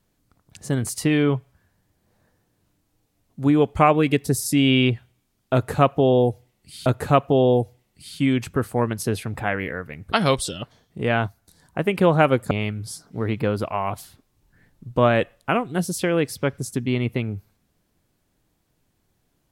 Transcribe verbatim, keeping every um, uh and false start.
Sentence two, we will probably get to see a couple, a couple huge performances from Kyrie Irving. I hope so. Yeah. I think he'll have a couple games where he goes off, but I don't necessarily expect this to be anything